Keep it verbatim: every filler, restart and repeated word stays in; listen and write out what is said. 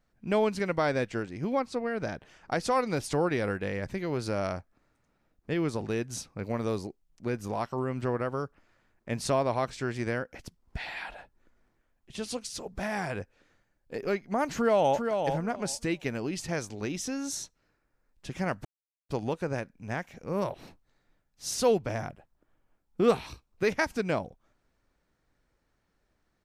No one's going to buy that jersey. Who wants to wear that? I saw it in the store the other day. I think it was uh, maybe it was a Lids, like one of those Lids locker rooms or whatever, and saw the Hawks jersey there. It's bad. It just looks so bad. It, like Montreal, Montreal, if I'm not mistaken, at least has laces to kind of the look of that neck. Ugh, so bad. Ugh, they have to know.